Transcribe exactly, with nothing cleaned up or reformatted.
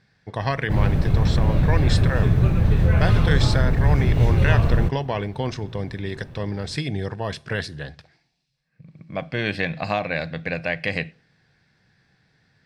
jonka Harri mainitti tuossa, on Roni Ström. Päivätöissään Roni on Reaktorin globaalin konsultointiliiketoiminnan Senior Vice President. Mä pyysin Harria, että me pidetään kehittämään